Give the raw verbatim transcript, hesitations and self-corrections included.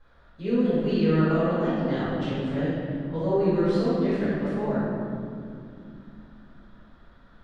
You and we are about alike now, Jimfred, although we were so different before."